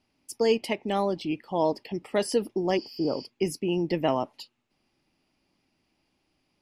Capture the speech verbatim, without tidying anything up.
Display technology called compressive light field is being developed.